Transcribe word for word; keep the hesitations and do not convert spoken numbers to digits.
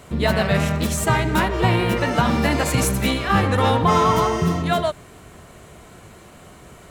Ja, da möchte ich sein mein Leben lang, denn das ist wie ein Roman.